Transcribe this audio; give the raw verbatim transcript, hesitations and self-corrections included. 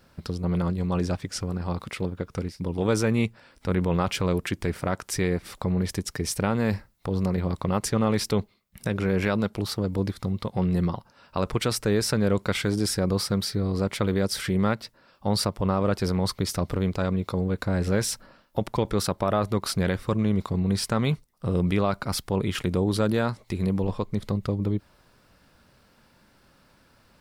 To znamená, oni ho mali zafixovaného ako človeka, ktorý bol vo väzení, ktorý bol na čele určitej frakcie v komunistickej strane, poznali ho ako nacionalistu, takže žiadne plusové body v tomto on nemal. Ale počas tej jesene roka šesťdesiatosem si ho začali viac všímať. On sa po návrate z Moskvy stal prvým tajomníkom ú vé ká es es, obklopil sa paradoxne reformnými komunistami, Bilák a spol išli do úzadia, tých nebol ochotný v tomto období.